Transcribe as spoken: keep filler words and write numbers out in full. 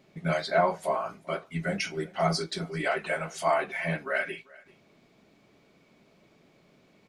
recognized Alphon, but eventually positively identified Hanratty.